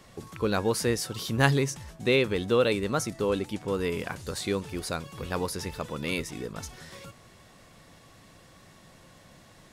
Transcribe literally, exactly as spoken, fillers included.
con las voces originales de Veldora y demás, y todo el equipo de actuación que usan pues las voces en japonés y demás.